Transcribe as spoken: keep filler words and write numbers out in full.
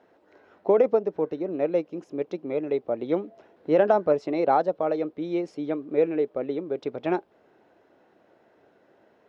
கூடைப்பந்து போட்டியில் நெல்லை Kings matric மேல்நிலைப் பள்ளியும் இரண்டாம் பரிசினை Rajapalayam B A C M மேல்நிலைப் பள்ளியும் வெற்றி பெற்றன.